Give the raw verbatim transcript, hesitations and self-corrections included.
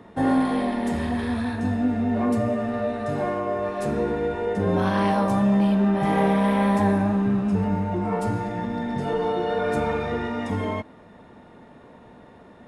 My only man.